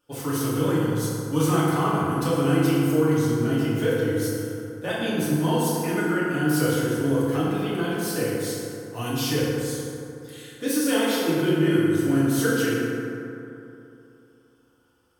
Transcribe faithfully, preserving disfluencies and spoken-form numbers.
for civilians was not common until the nineteen forties and nineteen fifties. That means most immigrant ancestors will have come to the United States on ships. This is actually good news when searching